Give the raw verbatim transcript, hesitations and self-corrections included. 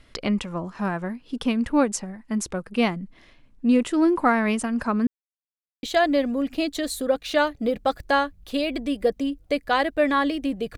interval, however, he came towards her and spoke again. Mutual inquiries on common दिशा निर्मुल्खें च सुरक्षा, निरपक्खता, खेढ दी गति ते कार्यप्रणाली दी दिक्ख